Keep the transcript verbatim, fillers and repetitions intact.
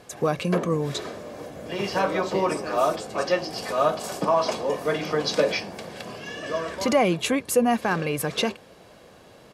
working abroad. Please have your boarding card, identity card and passport ready for inspection. Today, troops and their families are checking